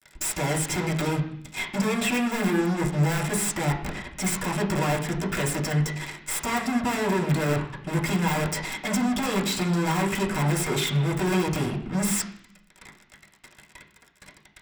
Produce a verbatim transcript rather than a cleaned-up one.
stares timidly, and entering the room with nervous step, discovered Dwight with the President, standing by a window, looking out, and engaged in lively conversation with the lady, Miss